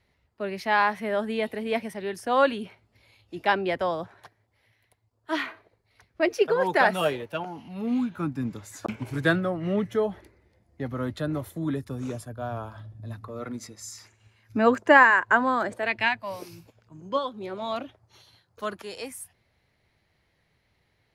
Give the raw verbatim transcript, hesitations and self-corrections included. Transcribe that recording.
porque ya hace dos días, tres días que salió el sol y, y cambia todo. Ah, Juanchi, ¿cómo estás? Estamos buscando aire, estamos muy contentos, disfrutando mucho y aprovechando full estos días acá en las Codornices. Me gusta, amo estar acá con, con vos, mi amor, porque es